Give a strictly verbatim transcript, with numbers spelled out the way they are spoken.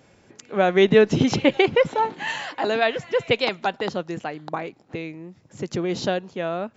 Well, radio D Js. I love it. I just just taking advantage of this like mic thing situation here.